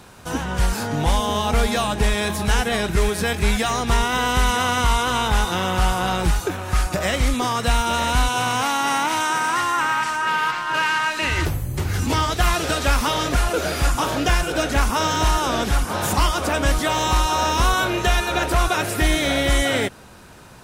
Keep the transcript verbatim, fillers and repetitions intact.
ما رو یادت نره روز قیامت ای مادر. مادر دو جهان آن در دو جهان فاطمه جان دل به تو بستی.